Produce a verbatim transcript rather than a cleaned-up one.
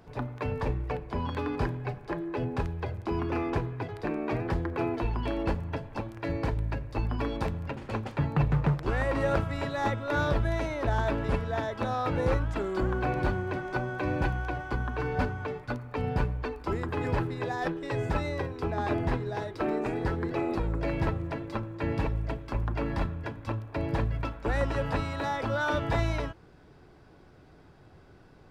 When you feel like loving, I feel like loving too. If you feel like kissing, I feel like kissing with you. When you feel like loving.